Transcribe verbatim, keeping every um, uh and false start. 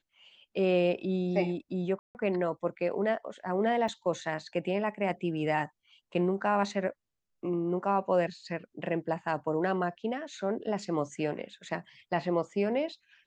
Eh, Sí, y y yo creo que no, porque una o sea, una de las cosas que tiene la creatividad, que nunca va a ser nunca va a poder ser reemplazada por una máquina, son las emociones. O sea, las emociones